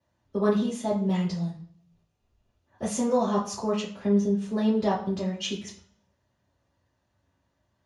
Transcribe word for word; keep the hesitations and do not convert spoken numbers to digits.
But when he said Magdalene, a single hot scorch of crimson flamed up into her cheeks.